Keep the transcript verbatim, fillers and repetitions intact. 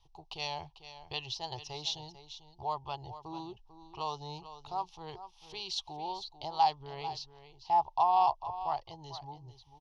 medical care, better sanitation, more abundant food, clothing, comfort, free schools, and libraries have all a part in this movement.